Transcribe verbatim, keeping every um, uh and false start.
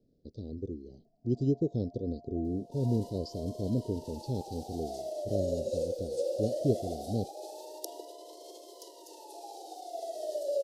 ฐานเรือวิทยุเพื่อความตระหนักรู้ข้อมูลข่าวสารความมั่นคงของชาติทางทะเลรายงานทางอากาศและเพื่อตลาดมาตร